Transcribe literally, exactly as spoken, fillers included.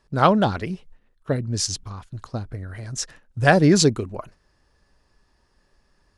"Now, Noddy," cried Missus Boffin, clapping her hands, "that is a good one."